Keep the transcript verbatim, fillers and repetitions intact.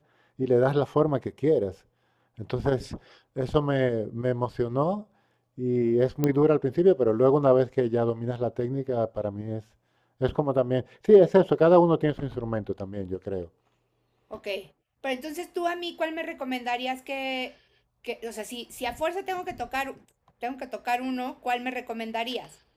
y le das la forma que quieres. Entonces, eso me, me emocionó y es muy dura al principio, pero luego una vez que ya dominas la técnica, para mí es, es como también, sí, es eso, cada uno tiene su instrumento también, yo creo. Ok, pero entonces tú a mí, ¿cuál me recomendarías que, que o sea, si, si a fuerza tengo que tocar, tengo que tocar uno, ¿cuál me recomendarías?